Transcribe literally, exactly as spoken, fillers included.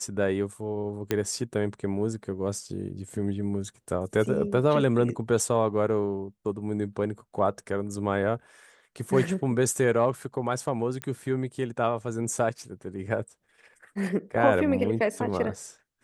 Esse daí eu vou, vou querer assistir também, porque música, eu gosto de, de filme de música e tal. Até, até Sim, tava lembrando com o pessoal agora, o Todo Mundo em Pânico quatro, que era um dos maiores, que foi tipo um besterol que ficou mais famoso que o filme que ele tava fazendo sátira, tá ligado? qual Cara, filme que ele faz muito sátira? massa.